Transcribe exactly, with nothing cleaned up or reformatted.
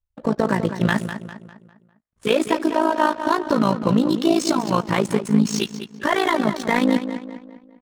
ことができます。制作側がファンとのコミュニケーションを大切にし、彼らの期待に